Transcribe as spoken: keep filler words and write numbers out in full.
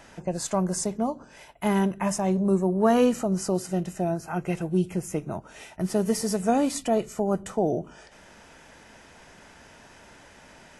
I get a stronger signal, and as I move away from the source of interference, I'll get a weaker signal. And so this is a very straightforward tool